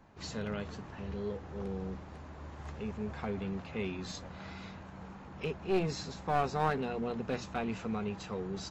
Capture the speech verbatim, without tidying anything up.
accelerator pedal or even coding keys. It is, as far as I know, one of the best value for money tools.